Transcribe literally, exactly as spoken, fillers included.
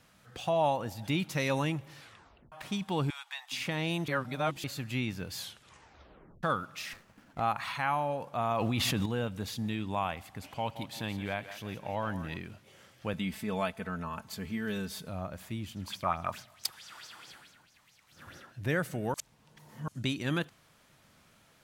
Paul is detailing people who have been changed by the grace of Jesus. Church, uh, how uh, we should live this new life, because Paul keeps saying you actually are new, whether you feel like it or not. So here is uh, Ephesians five. Therefore, be imitators